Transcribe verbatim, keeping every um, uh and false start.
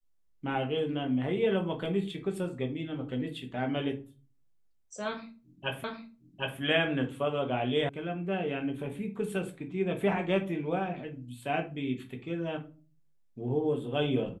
مع غيرنا، ما هي لو ما كانتش قصص جميلة ما كانتش اتعملت صح. أف... افلام نتفرج عليها الكلام ده يعني. ففي قصص كتيرة، في حاجات الواحد ساعات بيفتكرها وهو صغير.